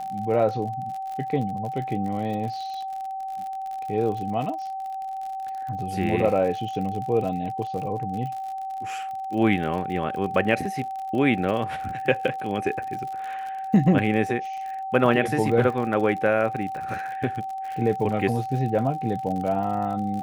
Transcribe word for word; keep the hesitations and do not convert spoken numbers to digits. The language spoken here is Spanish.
Un brazo pequeño, uno pequeño es, ¿qué? ¿Dos semanas? Entonces Sí. morará eso, usted no se podrá ni acostar a dormir. Uf, uy, no. y ba- uy, bañarse sí. Uy, no. ¿Cómo será eso? Imagínese. Bueno, Que le bañarse sí, ponga, pero con una agüita frita. que le ponga, Porque ¿cómo es es. que se llama? Que le pongan